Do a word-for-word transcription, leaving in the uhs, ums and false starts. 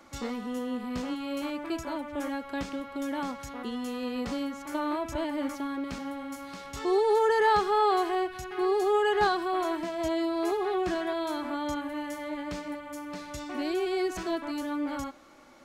नहीं है ये कि कपड़ा का टुकड़ा ये देश का पहचान है। उड़ रहा है उड़ रहा है उड़ रहा है देश का तिरंगा।